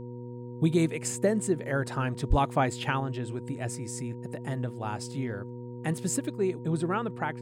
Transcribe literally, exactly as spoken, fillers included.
We gave extensive airtime to BlockFi's challenges with the S E C at the end of last year, and specifically, it was around the practice